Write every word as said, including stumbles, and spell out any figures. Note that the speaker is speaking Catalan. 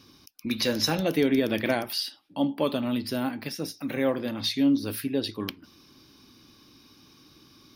Mitjançant la teoria de grafs, hom pot analitzar aquestes reordenacions de files i columnes.